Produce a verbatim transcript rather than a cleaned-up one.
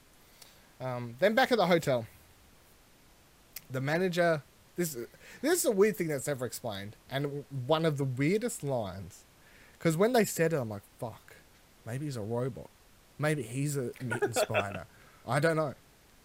Um, then back at the hotel, the manager, this, this is a weird thing that's never explained, and one of the weirdest lines, because when they said it, I'm like, fuck, maybe he's a robot. Maybe he's a mutant spider. I don't know.